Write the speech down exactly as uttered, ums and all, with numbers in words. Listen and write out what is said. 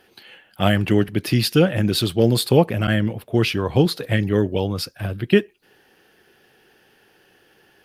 I am George Batista, and this is Wellness Talk, and I am, of course, your host and your wellness advocate.